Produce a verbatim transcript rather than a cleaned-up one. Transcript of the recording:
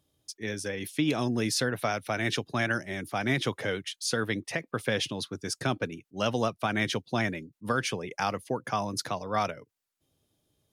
is a fee-only certified financial planner and financial coach serving tech professionals with his company, Level Up Financial Planning, virtually out of Fort Collins, Colorado.